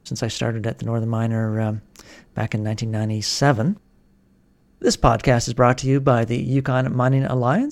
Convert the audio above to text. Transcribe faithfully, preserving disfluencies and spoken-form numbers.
since I started at the Northern Miner um, back in nineteen ninety-seven. This podcast is brought to you by the Yukon Mining Alliance.